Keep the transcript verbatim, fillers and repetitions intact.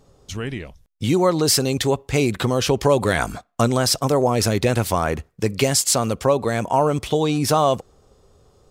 Radio. You are listening to a paid commercial program. Unless otherwise identified, the guests on the program are employees of